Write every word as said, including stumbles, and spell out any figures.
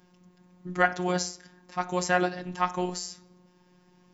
Bratwurst, taco salad and tacos.